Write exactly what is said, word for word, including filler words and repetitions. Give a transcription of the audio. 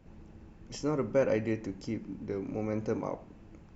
it's not A bad idea to keep the momentum up